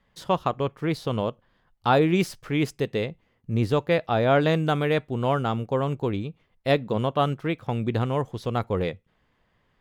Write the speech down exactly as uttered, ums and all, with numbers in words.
ঊনৈছশ সাতত্ৰিছ চনত আইৰিছ ফ্ৰী ষ্টেটে নিজকে আয়াৰলেণ্ড নামেৰে পুনৰ নামকৰণ কৰি এক গণতান্ত্ৰিক সংবিধানৰ সূচনা কৰে।